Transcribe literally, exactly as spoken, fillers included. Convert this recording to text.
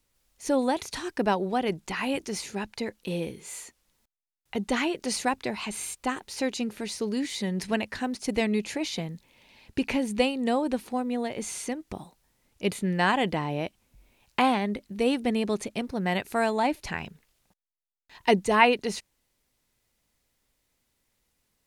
So let's talk about what a diet disruptor is. A diet disruptor has stopped searching for solutions when it comes to their nutrition because they know the formula is simple. It's not a diet, and they've been able to implement it for a lifetime. A diet disruptor